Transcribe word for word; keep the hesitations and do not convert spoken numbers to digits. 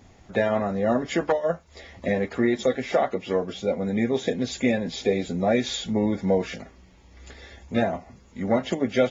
down on the armature bar, and it creates like a shock absorber so that when the needle's hitting the skin, it stays in nice, smooth motion. Now, you want to adjust